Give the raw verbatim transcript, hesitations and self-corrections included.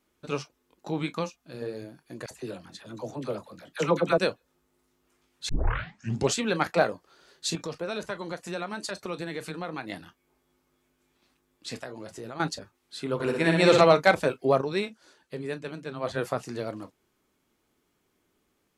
metros cúbicos eh, en Castilla-La Mancha, en el conjunto de las cuencas. ¿Es lo que planteo? Sí. Imposible más claro. Si Cospedal está con Castilla-La Mancha, esto lo tiene que firmar mañana. Si está con Castilla-La Mancha. Si lo que le tiene miedo es a Valcárcel o a Rudí, evidentemente no va a ser fácil llegar a un acuerdo.